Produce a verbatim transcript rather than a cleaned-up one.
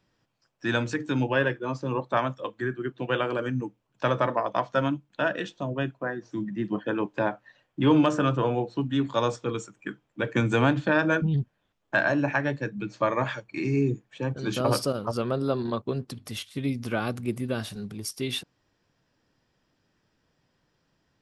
لو مسكت موبايلك ده مثلا، رحت عملت ابجريد وجبت موبايل اغلى منه ثلاث اربع اضعاف ثمنه، اه قشطه، موبايل كويس وجديد وحلو بتاع، يوم مثلا تبقى مبسوط بيه وخلاص خلصت كده. لكن زمان فعلا مم. اقل حاجه كانت بتفرحك ايه بشكل انت شهر. اصلا زمان لما كنت بتشتري دراعات جديدة عشان بلاي ستيشن،